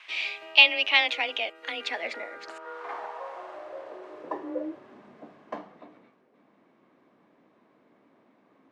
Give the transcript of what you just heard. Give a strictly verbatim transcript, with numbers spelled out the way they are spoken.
And we kind of try to get on each other's nerves.